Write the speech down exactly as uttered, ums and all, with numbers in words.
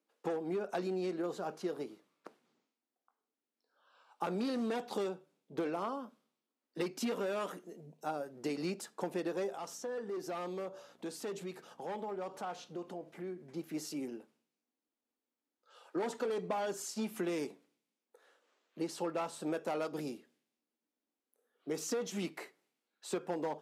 pour mieux aligner leurs artilleries. À mille mètres de là, les tireurs euh, d'élite confédérés harcèlent les armes de Sedgwick, rendant leur tâche d'autant plus difficile. Lorsque les balles sifflaient, les soldats se mettent à l'abri. Mais Sedgwick, cependant,